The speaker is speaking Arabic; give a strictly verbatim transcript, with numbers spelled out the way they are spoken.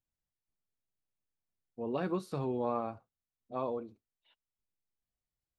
والله بص هو. اه قول.